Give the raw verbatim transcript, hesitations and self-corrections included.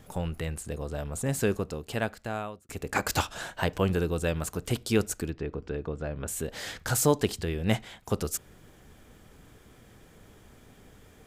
コンテンツでございますね。そういうことをキャラクターをつけて書くと、はい、ポイントでございます。これ敵を作るということでございます。仮想敵というね、ことをつ